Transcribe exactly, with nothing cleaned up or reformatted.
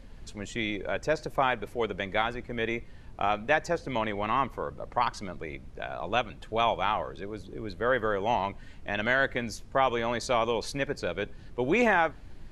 When she uh, testified before the Benghazi committee, uh, that testimony went on for approximately uh, eleven, twelve hours. It was, it was very, very long, and Americans probably only saw little snippets of it. But we have